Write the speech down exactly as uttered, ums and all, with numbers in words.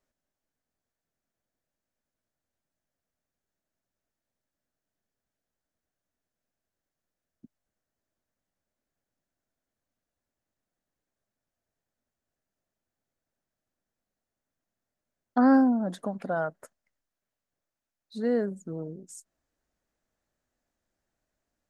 Ah, de contrato. Jesus.